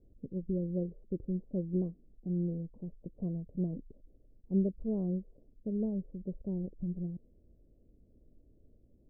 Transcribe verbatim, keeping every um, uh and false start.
It will be a race between Sovla and me across the channel tonight, and the prize, the life of the Scarlet Pimpernel.